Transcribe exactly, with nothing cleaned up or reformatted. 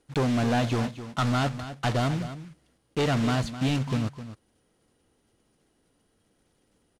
Don Malayo Ahmad Adam era más bien conocido